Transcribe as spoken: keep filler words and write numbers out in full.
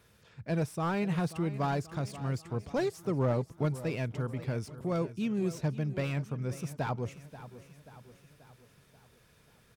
And a sign has to advise customers to replace the rope once they enter because, quote, emus have been banned from this establishment.